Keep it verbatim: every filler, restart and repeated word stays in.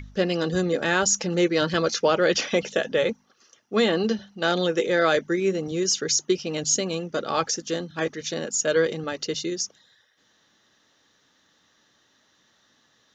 depending on whom you ask, and maybe on how much water I drank that day. Wind, not only the air I breathe and use for speaking and singing, but oxygen, hydrogen, et cetera in my tissues.